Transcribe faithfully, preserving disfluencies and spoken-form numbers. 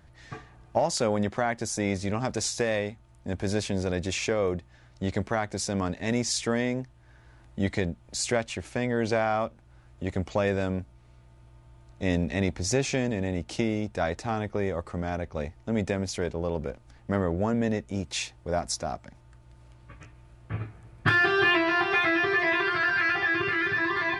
Also, when you practice these, you don't have to stay in the positions that I just showed. You can practice them on any string. You could stretch your fingers out. You can play them in any position, in any key, diatonically or chromatically. Let me demonstrate a little bit. Remember, one minute each without stopping.